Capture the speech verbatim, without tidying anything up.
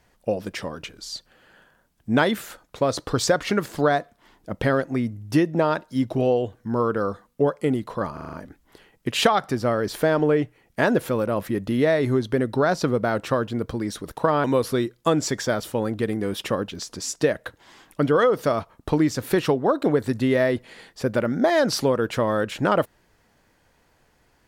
all the charges. Knife plus perception of threat apparently did not equal murder or any crime. It shocked Azaria's family and the Philadelphia D A, who has been aggressive about charging the police with crime, mostly unsuccessful in getting those charges to stick. Under oath, a police official working with the D A said that a manslaughter charge, not a